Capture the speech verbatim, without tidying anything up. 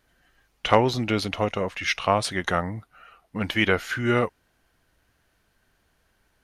Tausende sind heute auf die Straße gegangen, um entweder für